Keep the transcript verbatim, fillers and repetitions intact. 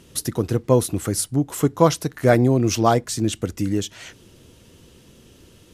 e contra post no Facebook, foi Costa que ganhou nos likes e nas partilhas,